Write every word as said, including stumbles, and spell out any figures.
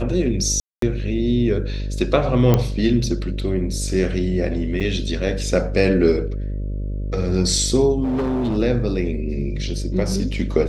regardé une série, euh, c'était pas vraiment un film, c'est plutôt une série animée, je dirais, qui s'appelle euh, euh, Solo Leveling. Je sais pas si Mhm. tu connais.